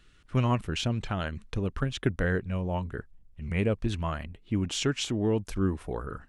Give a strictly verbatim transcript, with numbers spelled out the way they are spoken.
It went on for some time, till the prince could bear it no longer, and made up his mind he would search the world through for her.